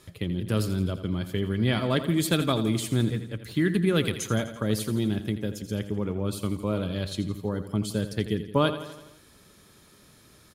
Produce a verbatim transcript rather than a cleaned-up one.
him, it doesn't end up in my favor. And yeah, I like what you said about Leishman. It appeared to be like a trap price for me, and I think that's exactly what it was. So I'm glad I asked you before I punched that ticket. But